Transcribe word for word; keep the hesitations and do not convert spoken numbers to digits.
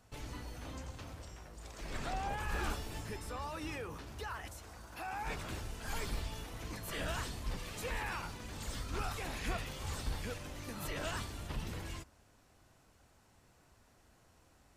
It's all you. Got it.